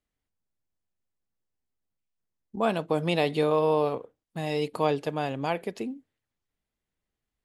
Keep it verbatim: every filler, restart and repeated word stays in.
Bueno, pues mira, yo me dedico al tema del marketing